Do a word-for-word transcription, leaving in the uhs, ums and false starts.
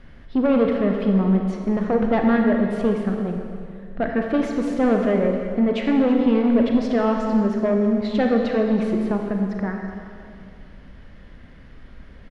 He waited for a few moments in the hope that Margaret would say something, but her face was still averted, and the trembling hand which Mister Austen was holding struggled to release itself from his grasp.